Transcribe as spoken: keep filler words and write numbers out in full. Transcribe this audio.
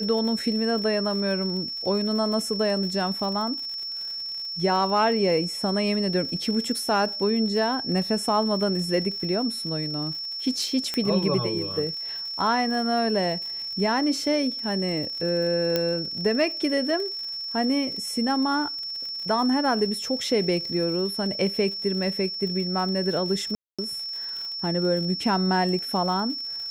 de onun filmine dayanamıyorum. Oyununa nasıl dayanacağım falan. Ya var ya sana yemin ediyorum iki buçuk saat boyunca nefes almadan izledik biliyor musun oyunu? Hiç hiç film Allah gibi Allah. değildi. Aynen öyle. Yani şey hani e, demek ki dedim hani sinemadan herhalde biz çok şey bekliyoruz. Hani efekttir mefektir bilmem nedir alışmışız. Hani böyle mükemmellik falan.